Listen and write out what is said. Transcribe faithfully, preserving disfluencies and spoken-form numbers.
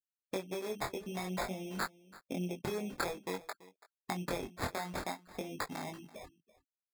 The village is maintained in the Dune Tables and dates from that same time.